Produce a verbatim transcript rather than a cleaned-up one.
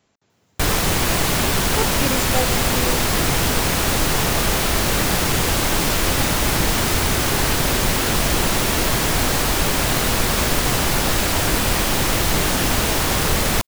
Как переставить вирус?